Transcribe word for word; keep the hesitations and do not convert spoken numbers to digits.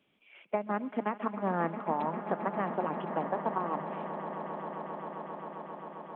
ดังนั้นคณะทำงานของสำนักงานสลากกินแบ่งรัฐบาล